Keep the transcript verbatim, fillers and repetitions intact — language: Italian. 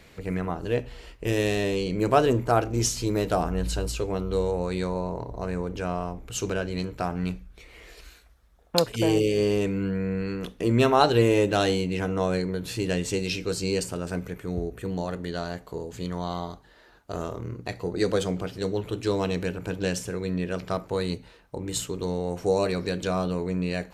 che mia madre, e mio padre in tardissima età, nel senso quando io avevo già superato i venti anni. Ok. E, mm, e mia madre dai diciannove, sì, dai sedici così è stata sempre più, più morbida, ecco, fino a... ehm, ecco, io poi sono partito molto giovane per, per l'estero, quindi in realtà poi ho vissuto fuori, ho viaggiato, quindi ecco,